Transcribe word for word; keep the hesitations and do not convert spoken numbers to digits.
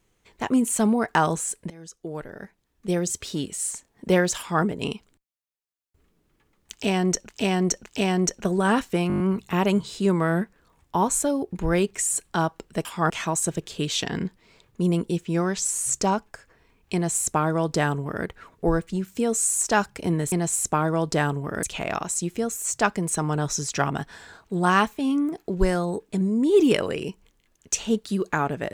That means somewhere else there's order, there's peace, there's harmony. And and and the laughing, adding humor, also breaks up the calcification, meaning if you're stuck in a spiral downward, or if you feel stuck in this in a spiral downward chaos, you feel stuck in someone else's drama, laughing will immediately take you out of it.